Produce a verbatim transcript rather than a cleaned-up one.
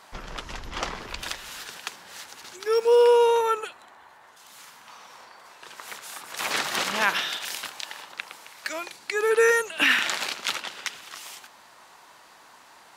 Come on! Yeah. Go, get it in!